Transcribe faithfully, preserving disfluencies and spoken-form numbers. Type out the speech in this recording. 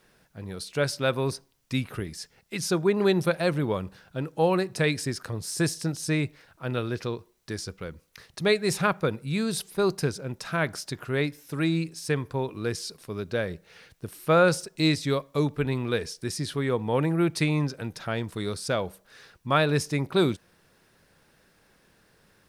and your stress levels decrease. It's a win-win for everyone, and all it takes is consistency and a little discipline. To make this happen, use filters and tags to create three simple lists for the day. The first is your opening list. This is for your morning routines and time for yourself. My list includes